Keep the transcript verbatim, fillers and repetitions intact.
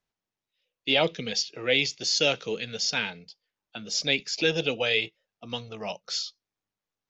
The alchemist erased the circle in the sand, and the snake slithered away among the rocks.